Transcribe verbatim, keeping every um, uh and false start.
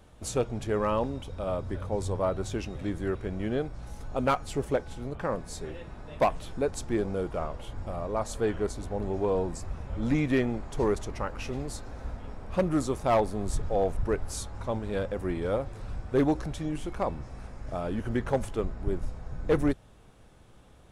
Uncertainty around uh, because of our decision to leave the European Union, and that's reflected in the currency. But let's be in no doubt, uh, Las Vegas is one of the world's leading tourist attractions. Hundreds of thousands of Brits come here every year. They will continue to come. Uh, you can be confident with every